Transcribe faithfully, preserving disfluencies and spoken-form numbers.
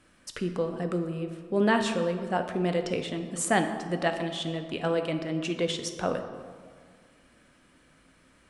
people, I believe, will naturally, without premeditation, assent to the definition of the elegant and judicious poet.